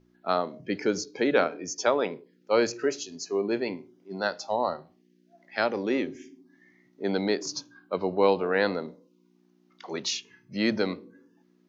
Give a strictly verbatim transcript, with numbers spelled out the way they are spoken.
Um, because Peter is telling those Christians who are living in that time how to live in the midst of a world around them which viewed them